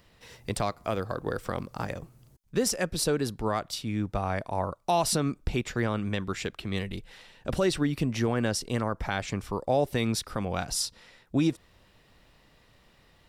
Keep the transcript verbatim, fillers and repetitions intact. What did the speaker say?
and talk other hardware from I O. This episode is brought to you by our awesome Patreon membership community, a place where you can join us in our passion for all things Chrome O S. We've